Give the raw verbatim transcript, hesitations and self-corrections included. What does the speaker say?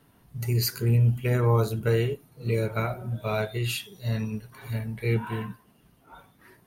The screenplay was by Lyra Barish and Henry Bean.